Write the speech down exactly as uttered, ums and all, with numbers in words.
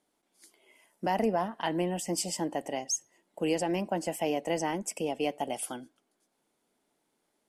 Va arribar el mil nou-cents seixanta-tres, curiosament quan ja feia tres anys que hi havia telèfon.